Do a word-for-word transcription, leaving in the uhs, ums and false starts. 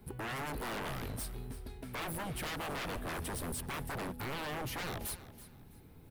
Spirit Airlines. Every travel metal purchase inspected in airline shops.